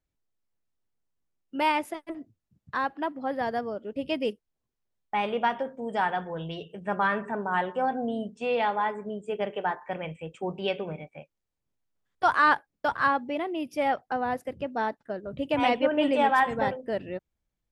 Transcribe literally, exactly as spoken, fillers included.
मैं ऐसा, आप ना बहुत ज्यादा बोल रहे हो, ठीक है देख। पहली बात तो तू ज्यादा बोल रही, जबान संभाल के, और नीचे आवाज नीचे करके बात कर, मेरे से छोटी है तू मेरे से। तो आप तो आप भी ना नीचे आवाज करके बात कर लो, ठीक है, मैं मैं भी क्यों अपनी नीचे लिमिट्स आवाज में बात करूं? कर रही हूँ।